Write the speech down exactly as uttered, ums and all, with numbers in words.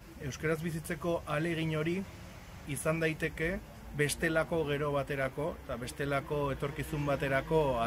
euskaraz bizitzeko ahalegin hori izan daiteke bestelako gero baterako, eta bestelako etorkizun baterako